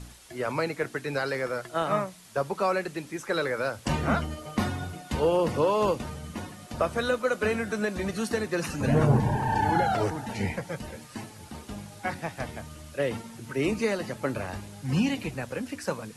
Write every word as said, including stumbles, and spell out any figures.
ఈ అమ్మాయిని ఇక్కడ పెట్టింది వాళ్ళే కదా, డబ్బు కావాలంటే దీన్ని తీసుకెళ్ళాలి కదా. ఓహో, బఫెల్లో కూడా బ్రెయిన్ ఉంటుందని నిన్ను చూస్తేనే తెలుస్తుంది. రే, ఇప్పుడు ఏం చేయాలో చెప్పండి రా. మీరే కిడ్నాపర్ అని ఫిక్స్ అవ్వాలి.